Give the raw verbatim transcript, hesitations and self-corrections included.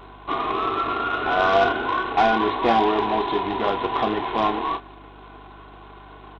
Uh, I understand where most of you guys are coming from.